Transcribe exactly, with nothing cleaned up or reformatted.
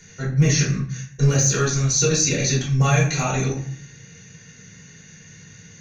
admission unless there is an associated myocardial